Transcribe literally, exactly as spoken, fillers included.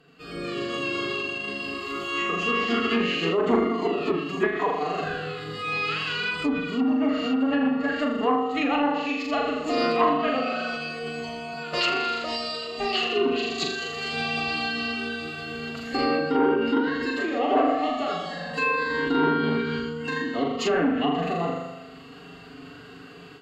লজ্জায় মাথাটা